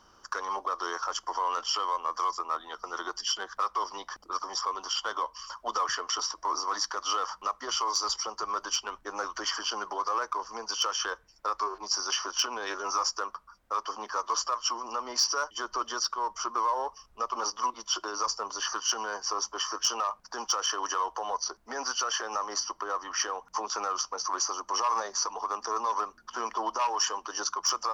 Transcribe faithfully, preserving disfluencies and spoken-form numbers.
nie mogła dojechać, powalone drzewo na drodze na liniach energetycznych. Ratownik ratownictwa medycznego udał się przez te zwaliska drzew na pieszo ze sprzętem medycznym, jednak do tej Świerczyny było daleko. W międzyczasie ratownicy ze Świerczyny, jeden zastęp ratownika dostarczył na miejsce, gdzie to dziecko przebywało, natomiast drugi zastęp ze Świerczyny, C S P Świerczyna, w tym czasie udzielał pomocy. W międzyczasie na miejscu pojawił się funkcjonariusz z Państwowej Straży Pożarnej z samochodem terenowym, którym to udało się to dziecko przetransferować